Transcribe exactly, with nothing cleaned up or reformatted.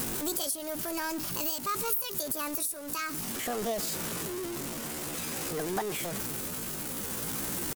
vite që nuk punon dhe pa pastërtit janë të shumta. Shumë keq. Nuk bën kështu.